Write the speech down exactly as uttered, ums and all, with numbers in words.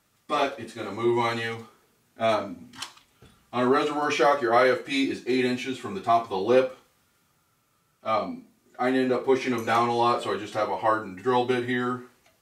but it's going to move on you. Um, on a reservoir shock, your I F P is eight inches from the top of the lip. Um, I end up pushing them down a lot, so I just have a hardened drill bit here.